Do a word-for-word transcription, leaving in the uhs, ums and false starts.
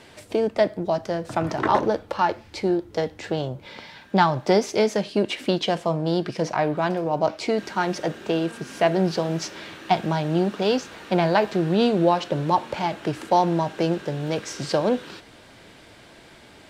filtered water from the outlet pipe to the drain. Now, this is a huge feature for me because I run the robot two times a day for seven zones at my new place, and I like to re-wash the mop pad before mopping the next zone.